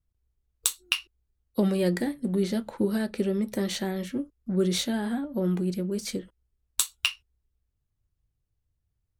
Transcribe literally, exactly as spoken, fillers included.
Omuyaga nigwija kuhuha aha kiromita nshanju buri shaaha omu bwire bw'ekiro.